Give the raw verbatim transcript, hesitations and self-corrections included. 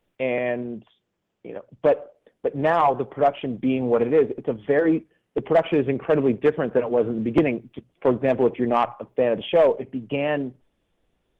and you know, but but now the production being what it is, it's a very the production is incredibly different than it was in the beginning. For example, if you're not a fan of the show, it began